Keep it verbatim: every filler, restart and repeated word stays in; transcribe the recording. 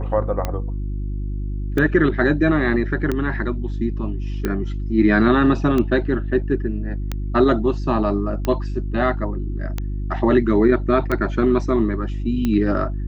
الحوار ده لوحدكم؟ فاكر الحاجات دي، انا يعني فاكر منها حاجات بسيطة مش مش كتير. يعني انا مثلا فاكر حتة ان قال لك بص على الطقس بتاعك او الاحوال الجوية بتاعتك عشان مثلا ما يبقاش فيه